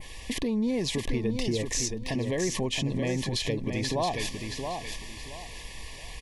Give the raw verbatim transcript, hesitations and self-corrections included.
Fifteen years, repeated T X, and a very fortunate man to escape with his life.